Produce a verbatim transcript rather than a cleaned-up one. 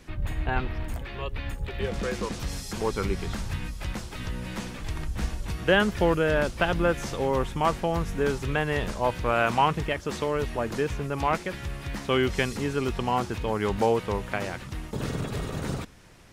and not to be afraid of water leakage. Then for the tablets or smartphones, there's many of uh, mounting accessories like this in the market, so you can easily to mount it on your boat or kayak.